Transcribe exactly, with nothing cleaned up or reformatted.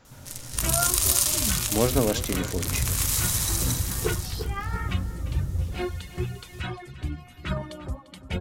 Можно ваш телефончик?